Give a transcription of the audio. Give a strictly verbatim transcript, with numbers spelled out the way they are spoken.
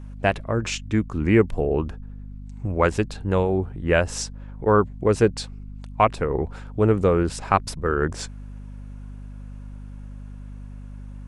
that Archduke Leopold. Was it no, yes, or was it Otto, one of those Habsburgs?